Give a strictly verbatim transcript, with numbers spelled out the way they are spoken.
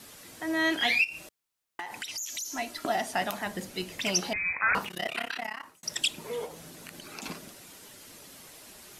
And then I my twist. I don't have this big thing off of it like that.